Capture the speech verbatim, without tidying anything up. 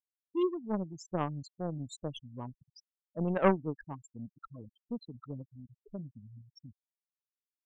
He was one of the star's former special writers, and an older classman at the college, Richard Gregory Kennedy himself.